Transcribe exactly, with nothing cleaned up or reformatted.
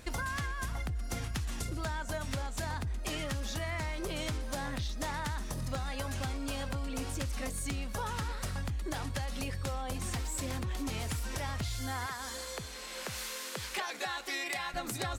Глаза в глаза, и уже не важно вдвоем по небу лететь красиво. Нам так легко и совсем не страшно. Когда ты рядом, звезды